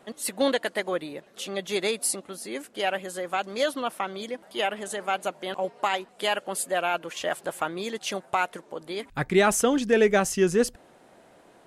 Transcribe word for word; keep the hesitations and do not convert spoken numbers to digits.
Segunda categoria, tinha direitos, inclusive, que era reservado, mesmo na família, que eram reservados apenas ao pai, que era considerado o chefe da família, tinha um pátrio poder. A criação de delegacias específicas